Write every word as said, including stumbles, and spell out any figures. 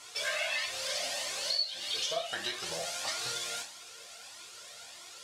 It's not predictable.